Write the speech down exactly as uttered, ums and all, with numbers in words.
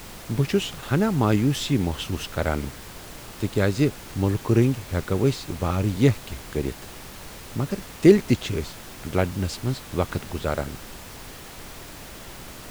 بہٕ چھس ہنا مایوسی محسوس کران تکیاز ملکہٕ رنگۍ ہیکو أسۍ واریاہ کینٛہہ کٔرتھ مگر تیٚلہ تہ چھ أسۍ لڑنس منٛز وقت گزاران۔